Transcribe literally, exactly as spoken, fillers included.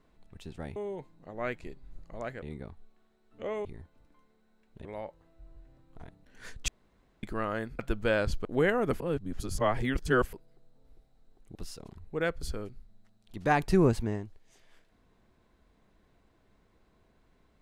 which is right. Oh, I like it. I like it. There you go. Oh, here. Right. All right. Ryan, not the best, but where are the other people? So here's terrible. Episode. What episode? Get back to us, man.